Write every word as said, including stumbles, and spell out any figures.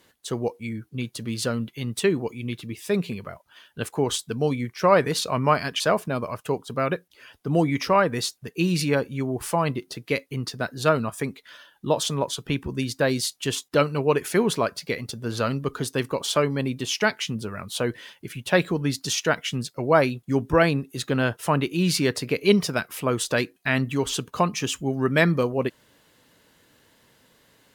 to what you need to be zoned into, what you need to be thinking about. And of course, the more you try this, I might add myself, now that I've talked about it, the more you try this, the easier you will find it to get into that zone. I think lots and lots of people these days just don't know what it feels like to get into the zone because they've got so many distractions around. So if you take all these distractions away, your brain is going to find it easier to get into that flow state, and your subconscious will remember what it